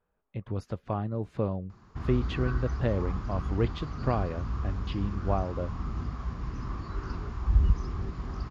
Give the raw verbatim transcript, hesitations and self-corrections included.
It was the final film featuring the pairing of Richard Pryor and Gene Wilder.